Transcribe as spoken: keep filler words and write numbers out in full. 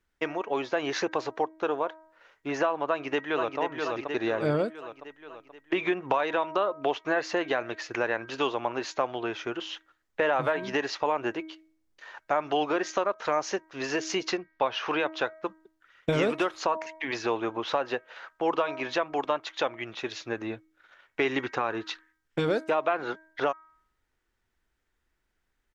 memur. O yüzden yeşil pasaportları var. Vize almadan gidebiliyorlar. Tamam mı? Yani. Evet. Bir gün bayramda Bosna Hersek'e gelmek istediler. Yani biz de o zamanlar İstanbul'da yaşıyoruz. Beraber Hı-hı. gideriz falan dedik. Ben Bulgaristan'a transit vizesi için başvuru yapacaktım. Evet. yirmi dört saatlik bir vize oluyor bu. Sadece buradan gireceğim, buradan çıkacağım gün içerisinde diye. Belli bir tarih için. Evet. Ya ben